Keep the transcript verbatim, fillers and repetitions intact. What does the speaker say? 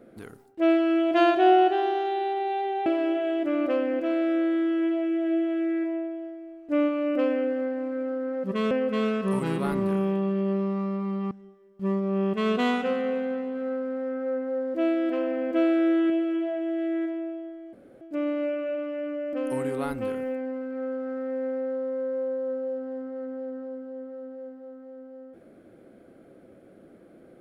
there. Oleander. Oleander.